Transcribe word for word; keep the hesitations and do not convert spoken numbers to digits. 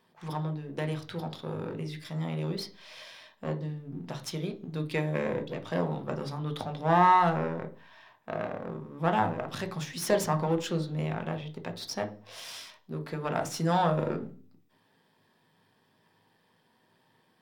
vraiment de, d'aller-retour entre les Ukrainiens et les Russes, euh, de, d'artillerie. Donc, euh, puis après, on va dans un autre endroit. Euh, euh, voilà. Après, quand je suis seule, c'est encore autre chose. Mais euh, là, je n'étais pas toute seule. Donc, euh, voilà. Sinon... Euh,